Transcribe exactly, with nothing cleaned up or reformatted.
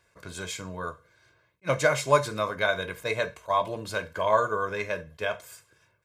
position where, you know, Josh Lugg's another guy that if they had problems at guard or they had depth